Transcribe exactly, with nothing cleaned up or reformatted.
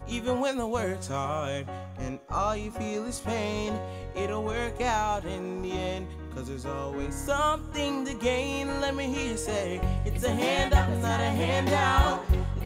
Even when the work's hard and all you feel is pain, it'll work out in the end, cause there's always something to gain. Let me hear you say, it's a hand up, not a handout.